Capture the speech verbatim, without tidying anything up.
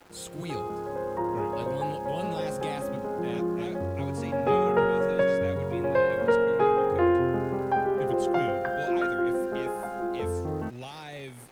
squealed. Right. Like one one last gasp, but uh, I would say no to both of those, because that would mean that it was completely cooked. If it squealed. Well, either. If, if, if live